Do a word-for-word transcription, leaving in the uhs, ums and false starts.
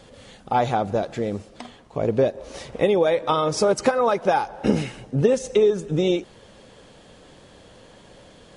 I have that dream quite a bit. Anyway, uh, so it's kind of like that. This is the